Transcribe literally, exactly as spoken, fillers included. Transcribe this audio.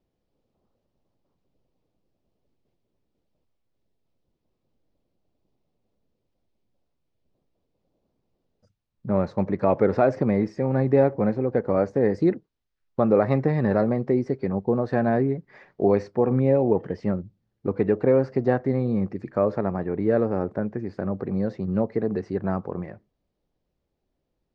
No, es complicado, pero sabes que me diste una idea con eso lo que acabaste de decir. Cuando la gente generalmente dice que no conoce a nadie, o es por miedo u opresión. Lo que yo creo es que ya tienen identificados a la mayoría de los asaltantes y están oprimidos y no quieren decir nada por miedo.